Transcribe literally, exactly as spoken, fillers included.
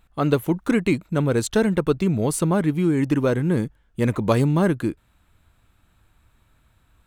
அந்த food critic நம்ம ரெஸ்டாரண்ட்ட பத்தி மோசமா ரிவ்யூ எழுதிருவாருன்னு எனக்கு பயமா இருக்கு.